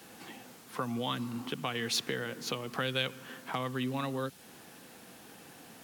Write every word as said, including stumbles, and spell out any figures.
from one by your Spirit. So I pray that however you want to work,